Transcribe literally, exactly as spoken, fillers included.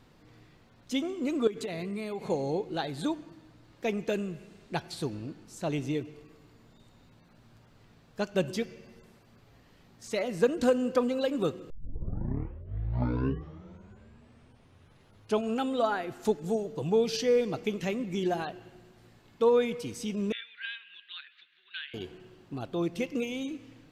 Chính những người trẻ nghèo khổ lại giúp canh tân đặc sủng Salesiêng. Các tân chức sẽ dấn thân trong những lĩnh vực trong năm loại phục vụ của Mô-sê mà Kinh Thánh ghi lại. Tôi chỉ xin nêu ra một loại phục vụ này mà tôi thiết nghĩ